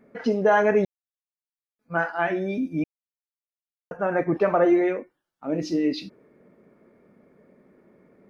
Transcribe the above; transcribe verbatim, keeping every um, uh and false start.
ചിന്താഗതി ഈ കുറ്റം പറയുകയോ അവന് ശേഷി